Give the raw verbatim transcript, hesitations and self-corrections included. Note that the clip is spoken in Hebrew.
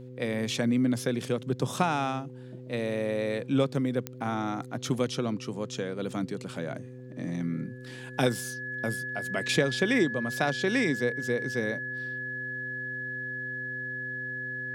שאני מנסה לחיות בתוכה, לא תמיד התשובות שלו הן תשובות שרלוונטיות לחיי. אז, אז, אז בהקשר שלי, במסע שלי, זה, זה, זה